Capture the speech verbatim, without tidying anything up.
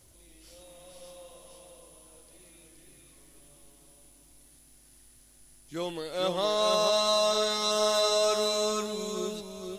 جمعه ها